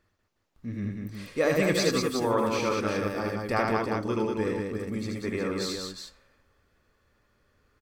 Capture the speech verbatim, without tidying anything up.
Mm-hmm. Yeah, I think I've said before on the show that I, I dabbled a little bit with music videos.